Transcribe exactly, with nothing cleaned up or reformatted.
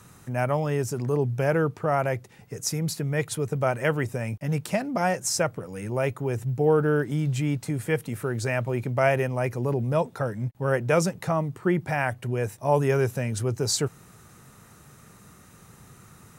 Not only is it a little better product, it seems to mix with about everything, and you can buy it separately, like with Border E G two fifty, for example. You can buy it in like a little milk carton where it doesn't come pre-packed with all the other things with the